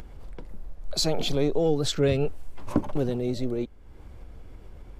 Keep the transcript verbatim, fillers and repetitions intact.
essentially all the string within easy reach.